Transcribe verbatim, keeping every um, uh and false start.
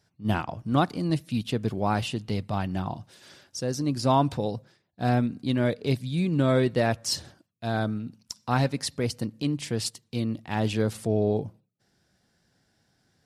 now, not in the future, but why should they buy now? So as an example, um, you know, if you know that um, I have expressed an interest in Azure for